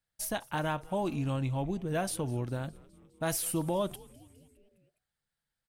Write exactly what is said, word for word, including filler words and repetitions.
دست عرب ها و ایرانی ها بود به دست آوردن و ثبات